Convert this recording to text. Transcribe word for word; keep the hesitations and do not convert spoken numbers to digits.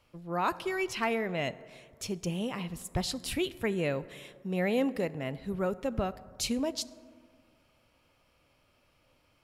Rock your retirement. Today I have a special treat for you. Miriam Goodman, who wrote the book Too Much